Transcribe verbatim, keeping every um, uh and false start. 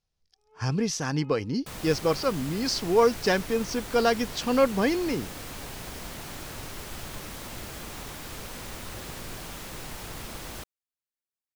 हाम्री सानी बहिनी यस वर्ष मिस वर्ल्ड च्याम्पियनसिपका लागि छनौट भइन् नि।